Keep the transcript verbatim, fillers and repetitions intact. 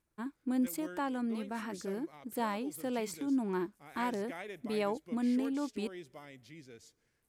मोनसे तालमनि बाहागो जाय सोलायस्लु नङा आरो बेयाव मोननैल' बीट